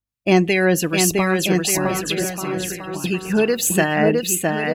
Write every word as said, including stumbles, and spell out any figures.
And there is a response. And there is a response. He could have said, he could have said,